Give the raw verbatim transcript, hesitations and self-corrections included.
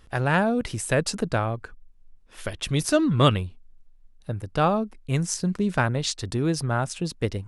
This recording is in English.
Aloud he said to the dog, "Fetch me some money," and the dog instantly vanished to do his master's bidding.